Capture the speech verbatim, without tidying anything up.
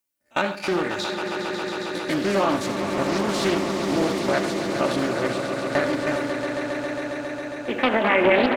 I'm curious, and be honest with me, have you received more threats because of your race? Have you been? Because of my race?